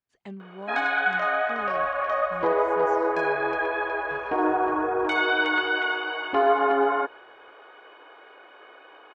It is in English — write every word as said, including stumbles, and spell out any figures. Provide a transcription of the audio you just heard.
and what and who makes us feel at home.